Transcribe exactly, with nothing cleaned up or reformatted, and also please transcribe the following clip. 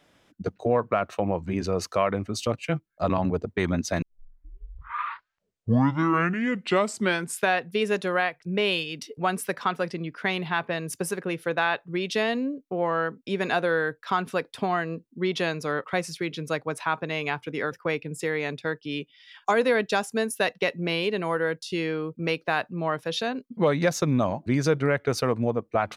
the core platform of Visa's card infrastructure, along with the payments engine. Were there any adjustments that Visa Direct made once the conflict in Ukraine happened, specifically for that region, or even other conflict-torn regions or crisis regions like what's happening after the earthquake in Syria and Turkey? Are there adjustments that get made in order to make that more efficient? Well, yes and no. Visa Direct is sort of more the platform